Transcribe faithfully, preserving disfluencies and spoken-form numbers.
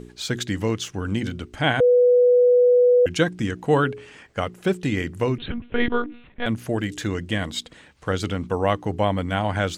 sixty votes were needed to pass. Reject the accord got fifty-eight votes in favor and forty-two against. President Barack Obama now has